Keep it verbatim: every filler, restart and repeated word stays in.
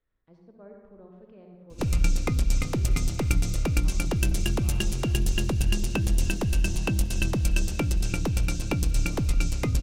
As the boat put off again for the